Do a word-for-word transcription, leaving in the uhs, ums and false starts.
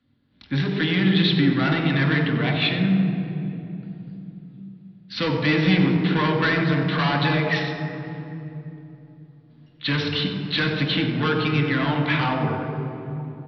Is it for you to just be running in every direction? So busy with programs and projects, just keep, just to keep working in your own power.